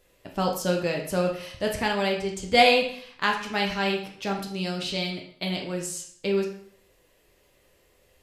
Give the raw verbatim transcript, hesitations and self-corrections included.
It felt so good. So that's kind of what I did today. After my hike, jumped in the ocean, and it was, it was